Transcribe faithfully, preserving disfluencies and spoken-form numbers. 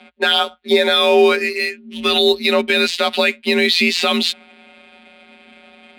Now, you know, little, you know, bit of stuff like, you know, you see some